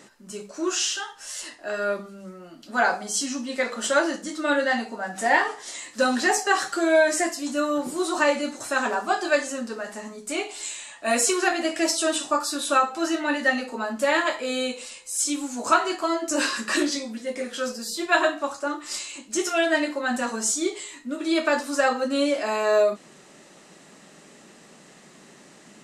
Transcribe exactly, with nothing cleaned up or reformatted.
des couches. Euh, voilà, mais si j'oublie quelque chose, dites-moi le dans les commentaires. Donc j'espère que cette vidéo vous aura aidé pour faire la boîte de valise de maternité. Euh, si vous avez des questions sur quoi que ce soit, posez-moi-les dans les commentaires. Et si vous vous rendez compte que j'ai oublié quelque chose de super important, dites-moi-le dans les commentaires aussi. N'oubliez pas de vous abonner. Euh